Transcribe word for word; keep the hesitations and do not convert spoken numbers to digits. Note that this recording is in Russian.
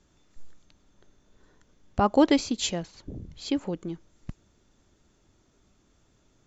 погода сейчас сегодня